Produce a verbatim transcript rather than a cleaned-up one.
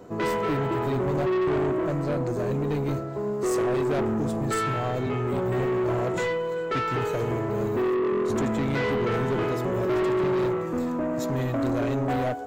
इसमें तकरीबन आपको पंद्रह डिज़ाइन मिलेंगे। साइज़ आपको उसमें स्मॉल, मीडियम, लार्ज ये तीन साइज मिल जाएंगे। स्टिचिंग की बड़ी ज़बरदस्त स्टिचिंग है। इसमें डिज़ाइन में आप